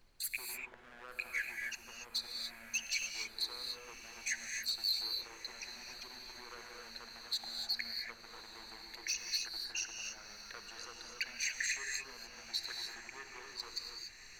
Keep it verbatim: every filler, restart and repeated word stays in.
Także za tą część w sierpniu dwudziestego drugiego, za